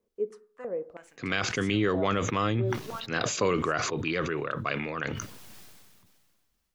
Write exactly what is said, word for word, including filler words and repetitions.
It's very pleasant. Come after me or one of mine, and that photograph will be everywhere by morning.